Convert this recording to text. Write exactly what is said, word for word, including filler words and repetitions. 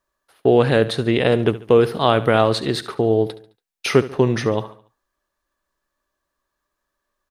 Forehead to the end of both eyebrows is called tripundra.